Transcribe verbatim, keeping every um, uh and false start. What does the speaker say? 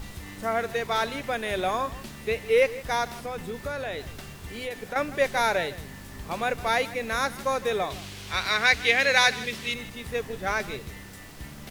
छहरदेवाली बनेलहुँ से एक कातसँ झुकल अछि, ई एकदम बेकार अछि। हमर पाइके नाश कऽ देलहुँ आ अहाँ केहन राजमिस्त्री छी से बुझा गेल।